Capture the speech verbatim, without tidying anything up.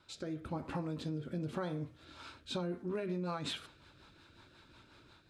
stayed quite prominent in the, in the frame. So really nice.